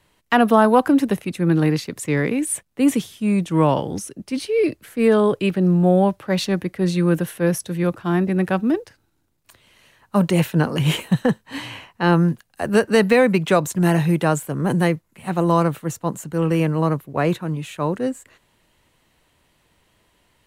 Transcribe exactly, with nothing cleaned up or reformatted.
Anna Bligh, welcome to the Future Women Leadership Series. These are huge roles. Did you feel even more pressure because you were the first of your kind in the government? Oh, definitely. um, they're very big jobs no matter who does them, and they have a lot of responsibility and a lot of weight on your shoulders.